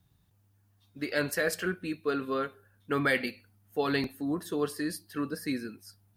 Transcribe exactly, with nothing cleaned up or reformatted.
The ancestral people were nomadic, following food sources through the seasons.